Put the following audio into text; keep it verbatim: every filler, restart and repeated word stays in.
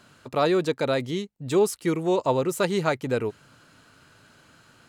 ಪ್ರಾಯೋಜಕರಾಗಿ Jose Cuervo ಅವರು ಸಹಿ ಹಾಕಿದರು.